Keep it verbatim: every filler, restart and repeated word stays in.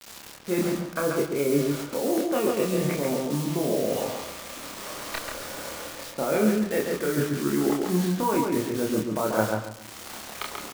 hidden as it is, also in more. So let's go through what's inside this little bugger.